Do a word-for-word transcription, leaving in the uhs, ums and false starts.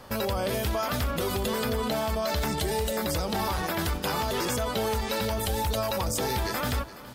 Whatever, no woman will never be trading someone. I'm a disappointed Africa, my second.